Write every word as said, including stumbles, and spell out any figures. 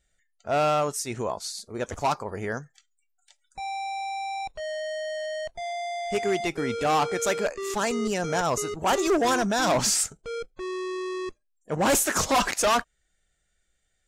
Uh, let's see, who else? We got the clock over here. Hickory dickory dock. It's like, find me a mouse. Why do you want a mouse? And why is the clock talking?